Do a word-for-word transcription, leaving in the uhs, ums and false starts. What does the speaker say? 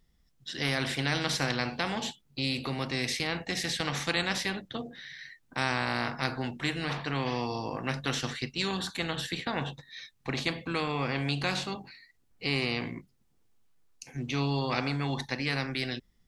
Eh, al final nos adelantamos y como te decía antes, eso nos frena, ¿cierto? A, a cumplir nuestro- nuestros objetivos que nos fijamos. Por ejemplo, en mi caso, eh, yo, a mí me gustaría también